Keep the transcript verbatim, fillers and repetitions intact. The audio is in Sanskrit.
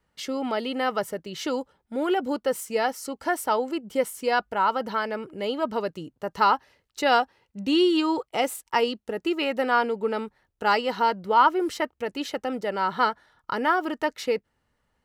षु मलिनवसतिषु मूलभूतस्य सुखसौविध्यस्य प्रावधानं नैव भवति, तथा च डी.यू.एस्.ऐ. प्रतिवेदनानुगुणं प्रायः द्वाविंशत् प्रतिशतं जनाः अनावृतक्षेत्रे